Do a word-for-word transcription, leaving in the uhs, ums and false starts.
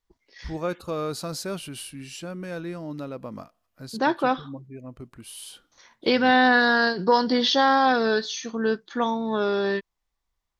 Pour être euh, sincère, je suis jamais allé en Alabama. Est-ce que tu peux D'accord. m'en dire un peu plus Eh sur la... ben, bon, déjà, euh, sur le plan euh,